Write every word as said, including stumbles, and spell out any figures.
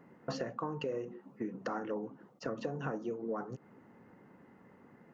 石崗嘅元大路就真係要搵